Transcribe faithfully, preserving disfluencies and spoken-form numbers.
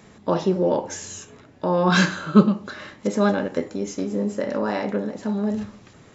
or he walks or that's one of the pettiest reasons that why I don't like someone